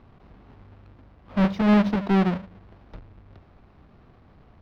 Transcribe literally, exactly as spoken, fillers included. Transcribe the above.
Хочу на четыре.